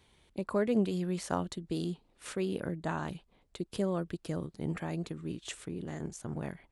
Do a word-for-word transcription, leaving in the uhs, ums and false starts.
Accordingly, he resolved to be free or die, to kill or be killed in trying to reach free land somewhere.